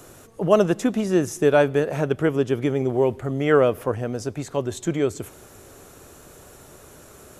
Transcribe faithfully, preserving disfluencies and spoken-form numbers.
One of the two pieces that I've been, had the privilege of giving the world premiere of for him is a piece called the Studios de